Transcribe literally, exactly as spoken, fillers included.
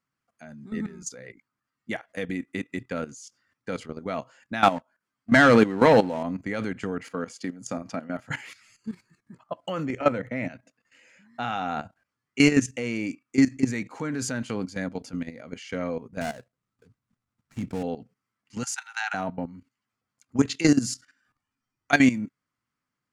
and mm-hmm. it is a yeah. I mean, it it does does really well. Now, Merrily We Roll Along, the other George Firth, Stephen Sondheim effort, on the other hand, uh, is a is, is a quintessential example to me of a show that people listen to that album, which is, I mean,